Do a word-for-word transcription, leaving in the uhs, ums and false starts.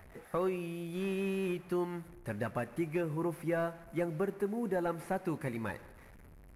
Huyyitum. Terdapat tiga huruf ya yang bertemu dalam satu kalimat.